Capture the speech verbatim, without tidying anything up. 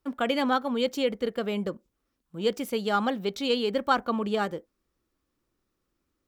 கடினமாக முயற்சி எடுத்திருக்க வேண்டும். முயற்சி செய்யாமல் வெற்றியை எதிர்பார்க்க முடியாது.